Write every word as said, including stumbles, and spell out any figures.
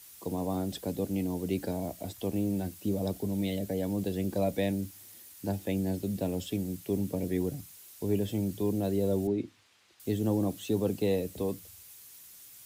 com abans, que tornin a obrir, que es tornin a activar l'economia, ja que hi ha molta gent que depèn de feines de l'oci nocturn per viure. Obrir l'oci nocturn a dia d'avui és una bona opció perquè tot